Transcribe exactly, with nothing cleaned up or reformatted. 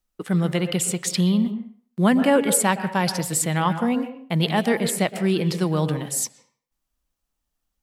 from Leviticus sixteen, one goat is sacrificed as a sin offering, and the other is set free into the wilderness.